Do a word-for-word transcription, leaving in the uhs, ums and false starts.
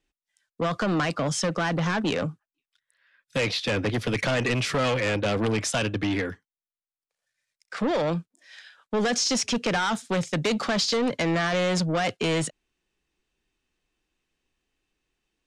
Welcome, Michael. So glad to have you. Thanks, Jen. Thank you for the kind intro, and uh, really excited to be here. Cool. Well, let's just kick it off with the big question, and that is, what is